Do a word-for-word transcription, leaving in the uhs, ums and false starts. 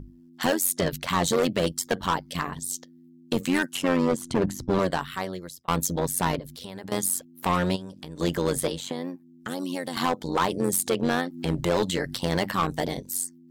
host of Casually Baked the podcast. If you're curious to explore the highly responsible side of cannabis, farming, and legalization, I'm here to help lighten the stigma and build your canna confidence.